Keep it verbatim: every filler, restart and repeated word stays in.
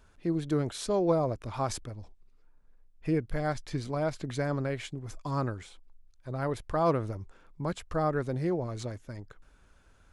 He was doing so well at the hospital. He had passed his last examination with honors, and I was proud of them, much prouder than he was, I think.